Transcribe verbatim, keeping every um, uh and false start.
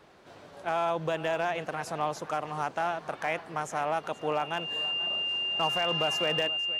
uh, Bandara Internasional Soekarno-Hatta terkait masalah kepulangan Novel Baswedan.